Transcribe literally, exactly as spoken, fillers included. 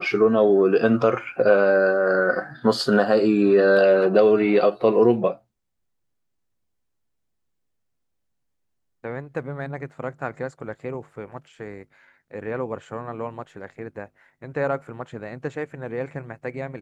برشلونة والإنتر آه، نص النهائي آه، دوري أبطال أوروبا. طب انت بما انك اتفرجت على الكلاسيكو الاخير وفي ماتش الريال وبرشلونة اللي هو الماتش الاخير ده، انت ايه رايك في الماتش ده؟ انت شايف ان الريال كان محتاج يعمل